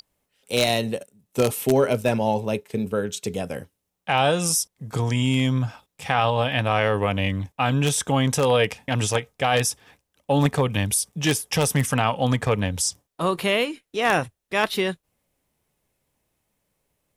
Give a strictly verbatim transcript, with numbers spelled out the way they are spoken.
And the four of them all like converge together. As Gleam, Kala, and I are running, I'm just going to like, I'm just like, guys, only code names. Just trust me for now, only code names. Okay, yeah, gotcha.